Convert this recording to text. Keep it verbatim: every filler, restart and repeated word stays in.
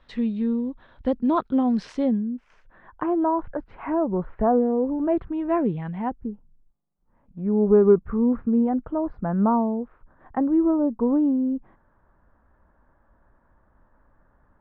to you that not long since I loved a terrible fellow who made me very unhappy. You will reprove me and close my mouth, and we will agree